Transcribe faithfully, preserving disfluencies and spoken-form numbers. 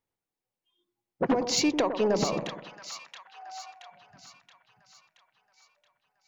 What's she talking about?